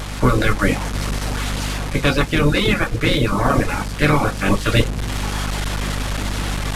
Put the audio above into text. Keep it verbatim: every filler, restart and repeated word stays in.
will live real. Because if you leave it be long enough, it'll eventually